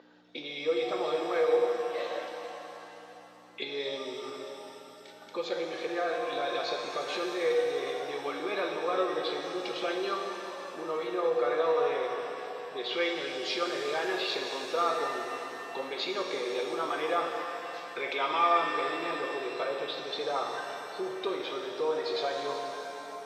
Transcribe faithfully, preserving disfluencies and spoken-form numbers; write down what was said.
Y hoy estamos de nuevo, eh, cosa que me genera la, la satisfacción de, de, de volver al lugar donde hace muchos años uno vino cargado de, de sueños, de ilusiones, de ganas y se encontraba con, con vecinos que de alguna manera reclamaban, pedían lo que para ellos era justo y sobre todo necesario